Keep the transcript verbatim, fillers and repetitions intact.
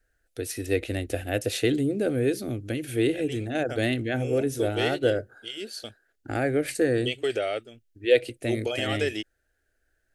Pesquisei aqui na internet, achei linda mesmo, bem É verde, né? linda, Bem, bem muito verde. arborizada. Isso, Ah, gostei. bem cuidado. Vi aqui que O tem, banho é uma tem, delícia.